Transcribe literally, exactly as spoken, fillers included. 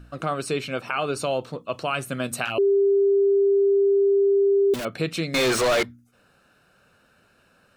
A conversation of how this all pl- applies to mentality. You know, pitching is like